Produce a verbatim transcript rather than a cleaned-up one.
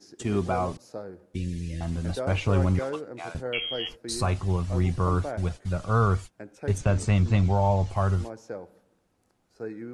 too about being the end, and especially when you're looking at the cycle of rebirth with the Earth, it's that same thing. We're all a part of